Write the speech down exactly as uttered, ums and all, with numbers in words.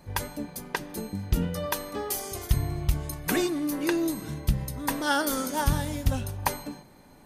Renew my life.